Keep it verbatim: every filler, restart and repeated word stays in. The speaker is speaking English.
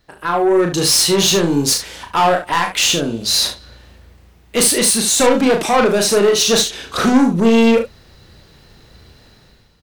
our decisions, our actions. It's, it's to so be a part of us that it's just who we